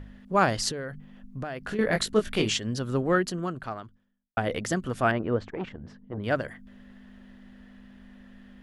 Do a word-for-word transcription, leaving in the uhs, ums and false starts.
Why, sir, by clear explications of the words in one column, by exemplifying illustrations in the other.